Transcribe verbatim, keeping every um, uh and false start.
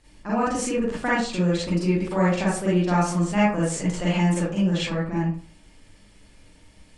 I want to see what the French jewelers can do before I trust Lady Jocelyn's necklace into the hands of English workmen.